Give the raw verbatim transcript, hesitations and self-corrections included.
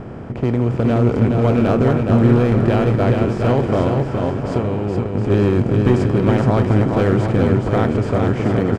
communicating with another, one another, and relaying data back to the cell phone. So, the, basically, my Hockey players can practice on shooting